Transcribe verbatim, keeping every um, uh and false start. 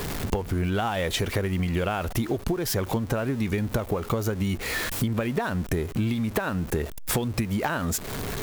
un po' più in là e a cercare di migliorarti, oppure se al contrario diventa qualcosa di invalidante, limitante, fonte di ansia.